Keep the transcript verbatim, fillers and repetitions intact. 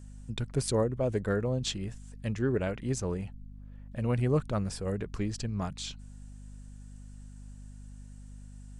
and took the sword by the girdle and sheath, and drew it out easily. And when he looked on the sword, it pleased him much.